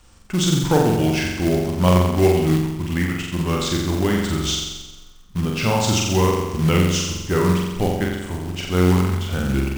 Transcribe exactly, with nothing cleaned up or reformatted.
'T was improbable, she thought, that Madame Guadeloupe would leave it to the mercy of the waiters, and the chances were that the notes would go into the pocket for which they were intended.